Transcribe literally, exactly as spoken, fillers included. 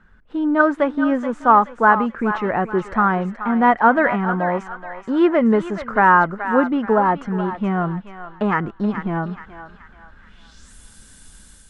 He knows that he is a soft, flabby creature at this time, and that other animals, even Missus Crab, would be glad to meet him and eat him.